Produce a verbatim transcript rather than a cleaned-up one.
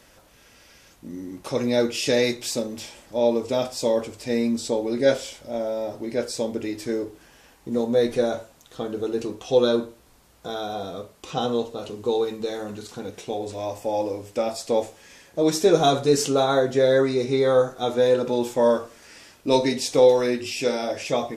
cutting out shapes and all of that sort of thing. So we'll get uh, we'll get somebody to, you know, make a kind of a little pull out uh, panel that'll go in there and just kind of close off all of that stuff. And we still have this large area here available for luggage storage, uh, shopping